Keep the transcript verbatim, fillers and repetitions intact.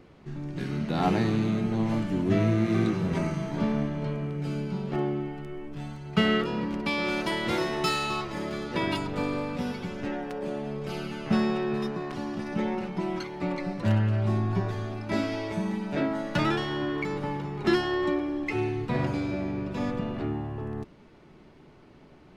Little darling, don't you wait